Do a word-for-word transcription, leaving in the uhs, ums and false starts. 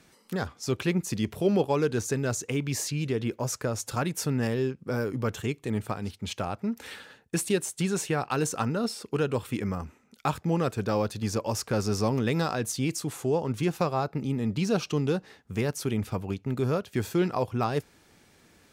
Ja, so klingt sie, die Promorolle des Senders A B C, der die Oscars traditionell äh, überträgt in den Vereinigten Staaten. Ist jetzt dieses Jahr alles anders oder doch wie immer? Acht Monate dauerte diese Oscarsaison, länger als je zuvor, und wir verraten Ihnen in dieser Stunde, wer zu den Favoriten gehört. Wir füllen auch live